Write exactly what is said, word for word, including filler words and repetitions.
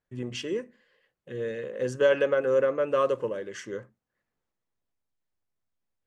bir şeyi e, ezberlemen, öğrenmen daha da kolaylaşıyor.